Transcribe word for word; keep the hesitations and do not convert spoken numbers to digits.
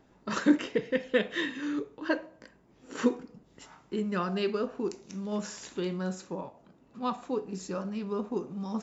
okay what food in your neighbourhood most famous for what food is your neighbourhood most